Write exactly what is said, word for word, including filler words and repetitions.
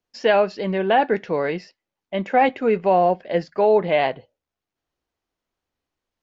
themselves in their laboratories and try to evolve as Gold had.